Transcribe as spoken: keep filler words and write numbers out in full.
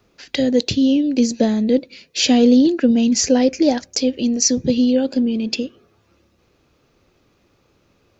After the team disbanded, Shailene remained slightly active in the superhero community.